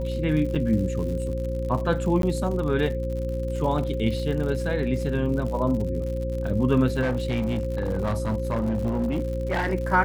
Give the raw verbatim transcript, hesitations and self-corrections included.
kişiyle birlikte büyümüş oluyorsun. Hatta çoğu insan da böyle şu anki eşlerini vesaire lise döneminden falan buluyor. Yani bu da mesela bir şey değil, e, rastlantısal bir durum değil. Yani